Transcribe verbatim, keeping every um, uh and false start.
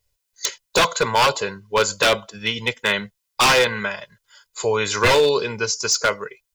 Doctor Martin was dubbed the nickname "Iron Man" for his role in this discovery.